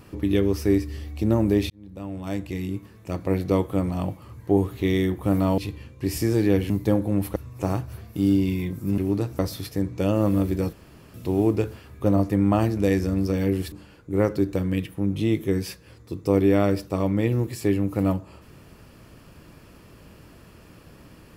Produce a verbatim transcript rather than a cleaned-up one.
Vou pedir a vocês que não deixem de dar um like aí, tá? Para ajudar o canal, porque o canal precisa de ajuda, não tem como ficar, tá? E não ajuda, tá sustentando a vida toda. O canal tem mais de dez anos aí, ajustando gratuitamente com dicas, tutoriais e tal, mesmo que seja um canal